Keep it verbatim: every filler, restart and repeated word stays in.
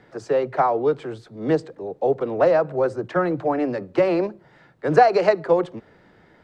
To say Kyle Witzer's missed open layup was the turning point in the game. Gonzaga head coach